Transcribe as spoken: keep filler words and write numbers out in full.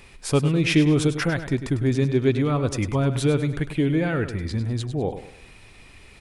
Suddenly she was attracted to his individuality by observing peculiarities in his walk.